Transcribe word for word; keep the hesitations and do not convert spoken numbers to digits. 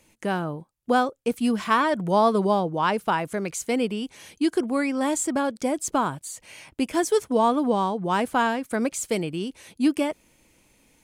Go. Well, if you had wall-to-wall Wi-Fi from Xfinity, you could worry less about dead spots. Because with wall-to-wall Wi-Fi from Xfinity, you get